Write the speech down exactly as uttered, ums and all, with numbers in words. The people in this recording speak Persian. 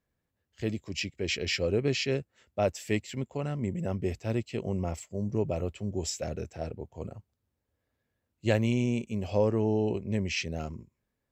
خیلی کوچیک بهش اشاره بشه، بعد فکر میکنم میبینم بهتره که اون مفهوم رو براتون گسترده تر بکنم. یعنی اینها رو نمیشینم